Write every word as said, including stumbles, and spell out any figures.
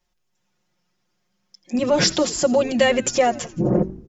ни во что с собой не давит яд